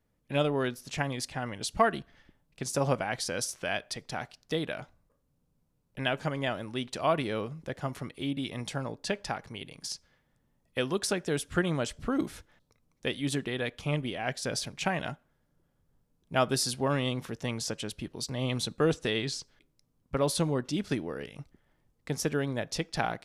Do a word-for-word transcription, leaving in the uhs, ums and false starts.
In other words, the Chinese Communist Party can still have access to that TikTok data. And now coming out in leaked audio that come from eighty internal TikTok meetings, it looks like there's pretty much proof that user data can be accessed from China. Now, this is worrying for things such as people's names and birthdays, but also more deeply worrying, considering that TikTok